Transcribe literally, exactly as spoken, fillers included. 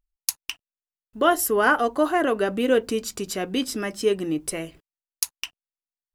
Bos wa ok oheroga biro tich tich abich machiegni te.